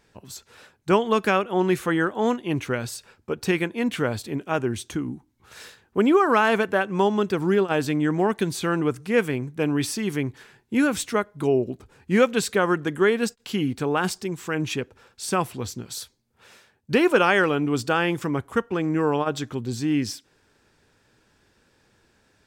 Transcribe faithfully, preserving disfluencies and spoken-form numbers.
Don't look out only for your own interests, but take an interest in others too. When you arrive at that moment of realizing you're more concerned with giving than receiving, you have struck gold. You have discovered the greatest key to lasting friendship, selflessness. David Ireland was dying from a crippling neurological disease.